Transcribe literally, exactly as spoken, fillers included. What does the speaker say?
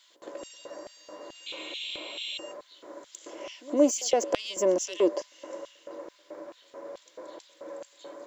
мы сейчас поедем на салют